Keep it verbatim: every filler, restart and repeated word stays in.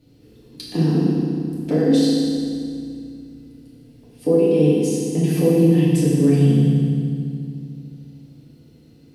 Um, first, forty days and forty nights of rain.